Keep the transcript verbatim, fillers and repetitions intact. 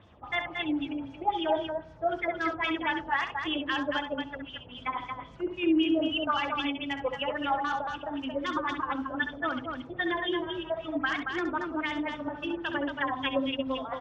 Tapi individual yung total ng final vaccine ang dumating sa Pilipinas. fifteen million dito ay binibin ng gobyerno habang isang milyon na mga nakaantunan doon. Ito na rin ang yung batch ng bakuna na dumating sa bansa ngayong linggo.